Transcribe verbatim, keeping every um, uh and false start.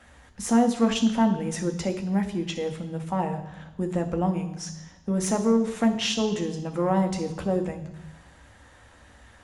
Besides Russian families who had taken refuge here from the fire with their belongings, there were several French soldiers in a variety of clothing.